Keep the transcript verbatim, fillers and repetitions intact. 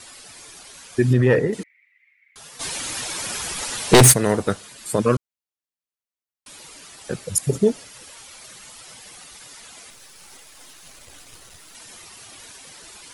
تبني بيها ايه؟ ايه السونار ده؟ سونار السخنة؟